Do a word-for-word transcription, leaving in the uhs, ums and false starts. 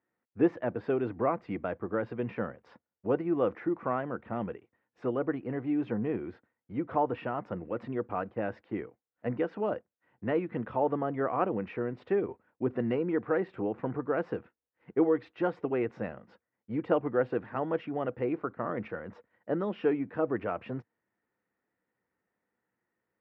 This episode is brought to you by Progressive Insurance. Whether you love true crime or comedy, celebrity interviews or news, you call the shots on what's in your podcast queue. And guess what? Now you can call them on your auto insurance too, with the Name Your Price tool from Progressive. It works just the way it sounds. You tell Progressive how much you want to pay for car insurance, and they'll show you coverage options